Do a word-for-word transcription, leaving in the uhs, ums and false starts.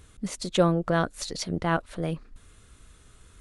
Mister John glanced at him doubtfully.